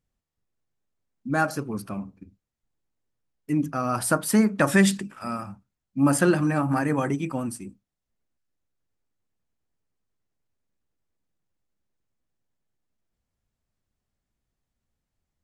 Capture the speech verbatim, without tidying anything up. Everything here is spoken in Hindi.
मैं आपसे पूछता हूँ, इन अ, सबसे टफेस्ट मसल हमने हमारे बॉडी की कौन सी?